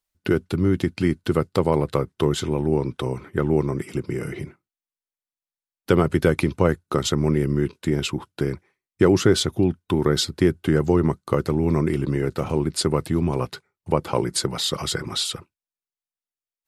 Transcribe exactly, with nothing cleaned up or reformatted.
että myytit liittyvät tavalla tai toisella luontoon ja luonnonilmiöihin. Tämä pitääkin paikkansa monien myyttien suhteen, ja useissa kulttuureissa tiettyjä voimakkaita luonnonilmiöitä hallitsevat jumalat ovat hallitsevassa asemassa.